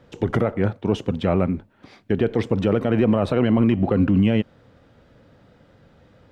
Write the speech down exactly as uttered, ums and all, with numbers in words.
bergerak ya, terus berjalan. Jadi dia terus berjalan karena dia merasakan memang ini bukan dunia